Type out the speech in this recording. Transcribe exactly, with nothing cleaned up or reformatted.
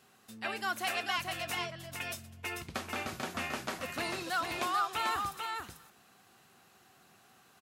And we gonna take it back, take it back a little bit. The Kingdom Woman.